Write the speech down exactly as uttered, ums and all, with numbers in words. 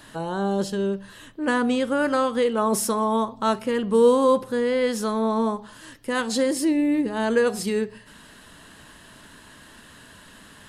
La myrrhe, l'or et l'encens, ah quel beau présent, car Jésus à leurs yeux